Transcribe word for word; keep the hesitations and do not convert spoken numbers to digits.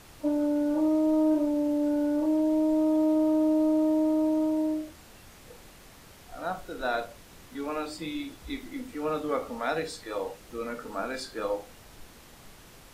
And after that, you want to see, if, if you want to do a chromatic scale, doing a chromatic scale,